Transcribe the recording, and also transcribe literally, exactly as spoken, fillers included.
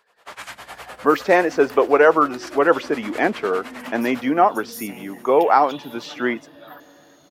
Verse ten, it says, but whatever whatever city you enter, and they do not receive you, go out into the streets